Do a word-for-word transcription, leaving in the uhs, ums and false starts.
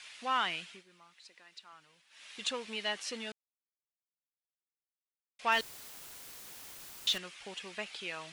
Why, he remarked to Gaetano, you told me that Signor while of Porto Vecchio.